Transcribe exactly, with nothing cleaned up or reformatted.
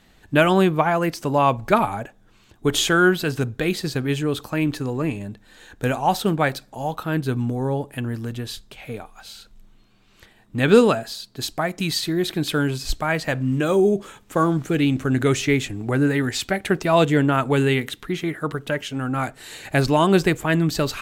not only violates the law of God, which serves as the basis of Israel's claim to the land, but it also invites all kinds of moral and religious chaos. Nevertheless, despite these serious concerns, the spies have no firm footing for negotiation, whether they respect her theology or not, whether they appreciate her protection or not. As long as they find themselves